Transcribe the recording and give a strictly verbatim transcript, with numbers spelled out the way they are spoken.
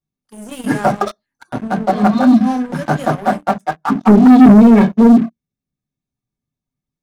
Cái gì, ờ, ừm, ngon ngon các kiểu ấy. Đúng rồi, hình như là